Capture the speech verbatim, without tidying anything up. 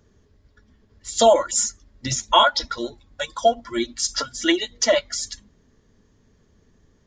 Source: This article incorporates translated text.